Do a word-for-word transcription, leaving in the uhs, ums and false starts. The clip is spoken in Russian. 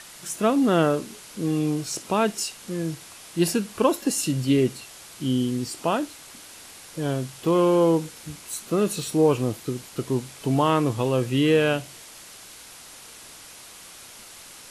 Странно м, спать, э, если просто сидеть и не спать, э, то становится сложно, такой туман в голове.